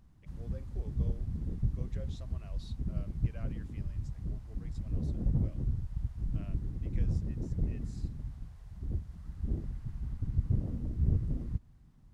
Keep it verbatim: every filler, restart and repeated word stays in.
Like, well then cool, go go judge someone else, um, get out of your feelings, like we'll, we'll bring someone else in who will. Um, because it's it's